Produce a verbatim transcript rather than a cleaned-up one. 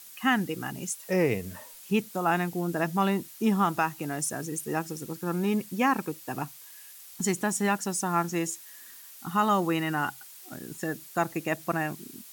Candymanista? En. Hittolainen kuuntele. Mä olin ihan pähkinöissään siis jaksossa, koska se on niin järkyttävä. Siis tässä jaksossahan siis Halloweenina se Tarkki Kepponen